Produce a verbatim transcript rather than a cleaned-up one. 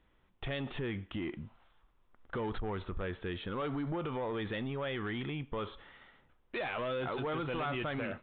tend to get, go towards the PlayStation. Well, we would have always anyway, really, but yeah. Well, it's, uh, when was the last time? You,